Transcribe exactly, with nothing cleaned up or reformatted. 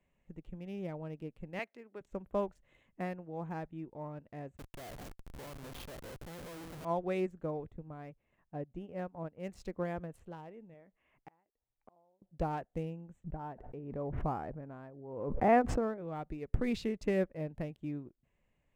to the community. I want to get connected with some folks, and we'll have you on as a guest on the show. Okay? Or you can always go to my uh, D M on Instagram and slide in there at all dot things dot eight oh five, and I will answer. I'll be appreciative, and thank you